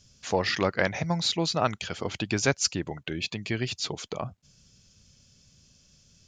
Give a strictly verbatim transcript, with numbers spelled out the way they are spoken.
Vorschlag einen hemmungslosen Angriff auf die Gesetzgebung durch den Gerichtshof dar.